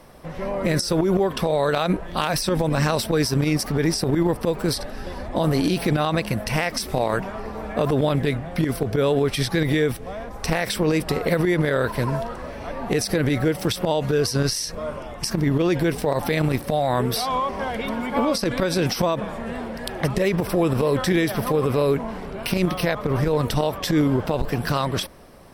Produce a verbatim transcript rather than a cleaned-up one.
And so we worked hard. I'm, I serve on the House Ways and Means Committee, so we were focused on the economic and tax part of the One Big Beautiful Bill, which is going to give tax relief to every American. It's going to be good for small business. It's going to be really good for our family farms. I will say President Trump, a day before the vote, two days before the vote, came to Capitol Hill and talked to Republican congressmen.